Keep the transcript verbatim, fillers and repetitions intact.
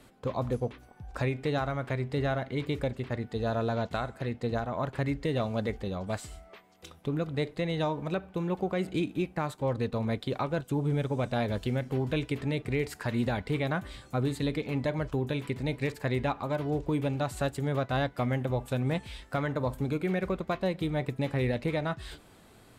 तो अब देखो खरीदते जा रहा मैं खरीदते जा रहा एक एक करके खरीदते जा रहा लगातार खरीदते जा रहा और खरीदते जाऊँगा, देखते जाओ बस तुम लोग देखते नहीं जाओ। मतलब तुम लोग को गाइस एक एक टास्क और देता हूँ मैं कि अगर जो भी मेरे को बताएगा कि मैं टोटल कितने क्रेट्स खरीदा, ठीक है ना, अभी से लेके एंड तक मैं टोटल कितने क्रेट्स खरीदा, अगर वो कोई बंदा सच में बताया कमेंट बॉक्स में कमेंट बॉक्स में क्योंकि मेरे को तो पता है कि मैं कितने खरीदा, ठीक है ना।